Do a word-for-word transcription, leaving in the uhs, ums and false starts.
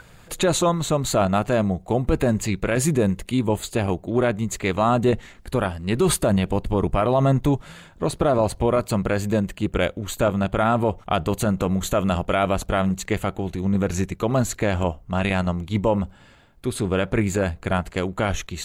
Časom som sa na tému kompetencií prezidentky vo vzťahu k úradníckej vláde, ktorá nedostane podporu parlamentu, rozprával s poradcom prezidentky pre ústavné právo a docentom ústavného práva z Právnickej fakulty Univerzity Komenského Marianom Gibom. Tu sú v repríze krátke ukážky z